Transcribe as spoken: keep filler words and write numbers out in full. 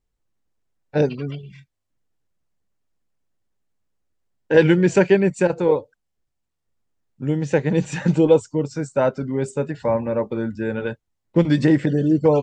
Eh, lui eh, lui mi sa che ha iniziato, lui mi sa che ha iniziato la scorsa estate, due estati fa, una roba del genere. Con D J Federico